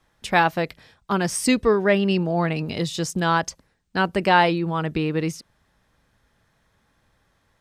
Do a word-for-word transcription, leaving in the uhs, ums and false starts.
traffic on a super rainy morning is just not not the guy you want to be, but he's